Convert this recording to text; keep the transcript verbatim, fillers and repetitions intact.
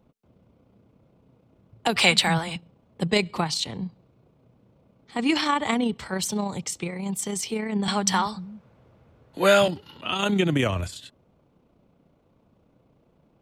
Okay, Charlie, the big question. Have you had any personal experiences here in the hotel? Well, I'm gonna be honest.